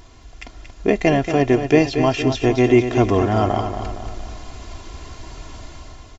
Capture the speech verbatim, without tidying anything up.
Where can I find the best Mushroom Spaghetti Carbonara?